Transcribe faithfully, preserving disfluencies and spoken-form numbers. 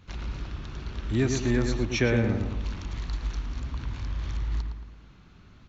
Если я случайно